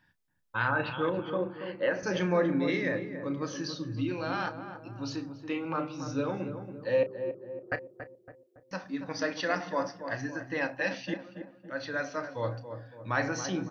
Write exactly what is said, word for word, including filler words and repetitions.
Ah, show, show. Essa de uma hora e meia, quando você subir lá, você tem uma visão e consegue tirar fotos. Às vezes tem até fio para tirar essa foto. Mas assim,